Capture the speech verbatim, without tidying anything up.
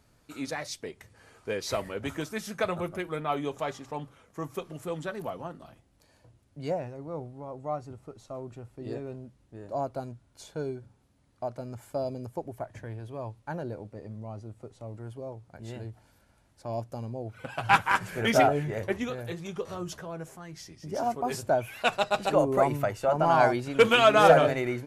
is Aspic there somewhere, because this is going to bring people who know your faces from, from football films anyway, won't they? Yeah, they will. Rise of the Foot Soldier for yeah. you, and yeah. I've done two. I've done The Firm and The Football Factory as well, and a little bit in Rise of the Foot Soldier as well, actually. Yeah. So I've done them all. Is about, it, yeah. Have, you got, yeah. have you got those kind of faces? Is yeah, I must have. He's got Ooh, a pretty I'm, face, so I I'm don't know how he's in no, no, so no. many of these